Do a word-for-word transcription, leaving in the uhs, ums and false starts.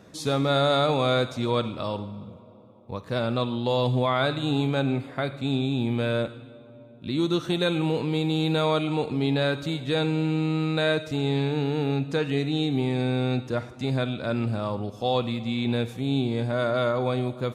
السماوات والأرض وكان الله عليما حكيما ليدخل المؤمنين والمؤمنات جنات تجري من تحتها الأنهار خالدين فيها ويكفر